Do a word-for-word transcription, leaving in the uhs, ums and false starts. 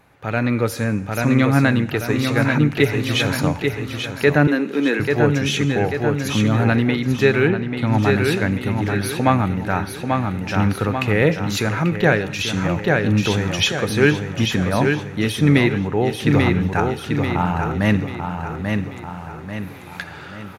바라는 것은 성령 하나님께서 이 시간 함께 해주셔서 깨닫는 은혜를 부어주시고 성령 하나님의 임재를 경험하는 시간이 되기를 소망합니다. 주님 그렇게 이 시간 함께하여 주시며 인도해 주실 것을 믿으며 예수님의 이름으로 기도합니다. 아멘. 아멘.